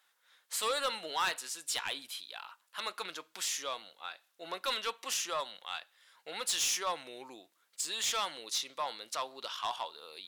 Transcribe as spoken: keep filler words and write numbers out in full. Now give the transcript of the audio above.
所谓的母爱只是假议题啊，他们根本就不需要母爱，我们根本就不需要母爱，我们只需要母乳，只是需要母亲帮我们照顾的好好的而已。